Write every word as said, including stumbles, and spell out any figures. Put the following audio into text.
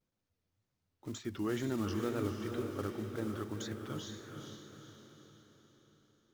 Constitueix una mesura de l'aptitud per a comprendre conceptes.